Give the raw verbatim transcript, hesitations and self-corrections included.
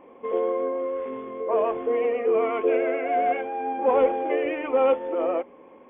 A viele Lied, ein viele Tag.